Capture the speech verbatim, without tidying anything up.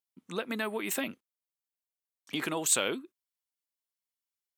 let me know what you think. You can also